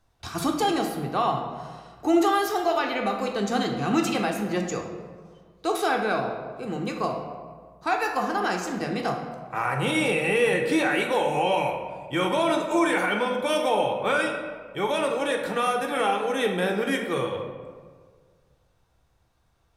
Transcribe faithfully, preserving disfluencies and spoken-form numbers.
다섯 장이었습니다. 공정한 선거 관리를 맡고 있던 저는 야무지게 말씀드렸죠. 떡수 할배요, 이게 뭡니까? 할배 거 하나만 있으면 됩니다. 아니, 그게 아니고 요거는 우리 할멈 거고, 어이? 요거는 우리 큰아들이랑 우리 며느리 거.